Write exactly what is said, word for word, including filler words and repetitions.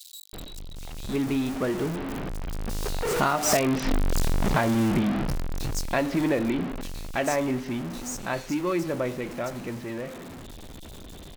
will be equal to half times angle D. And similarly, at angle C, as C O is the bisector, we can say that